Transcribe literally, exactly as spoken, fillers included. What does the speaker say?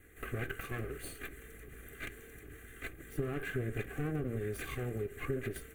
correct colors. So actually the problem is how we print this